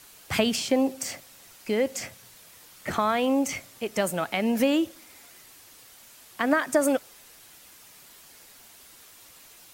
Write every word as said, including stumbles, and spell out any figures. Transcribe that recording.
patient, good, kind. It does not envy. And that doesn't